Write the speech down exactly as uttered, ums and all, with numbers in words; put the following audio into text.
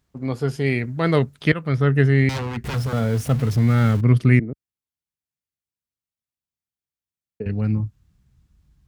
No sé si, bueno, quiero pensar que sí ubicas a esta persona, Bruce Lee, ¿no? Eh, bueno.